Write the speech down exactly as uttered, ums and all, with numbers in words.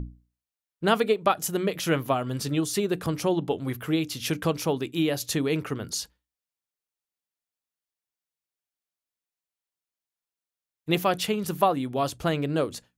Navigate back to the mixer environment and you'll see the controller button we've created should control the E S two increments. And if I change the value whilst playing a note,